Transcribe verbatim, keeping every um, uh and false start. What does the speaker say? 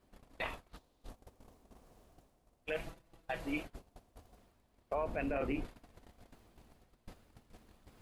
At the top and the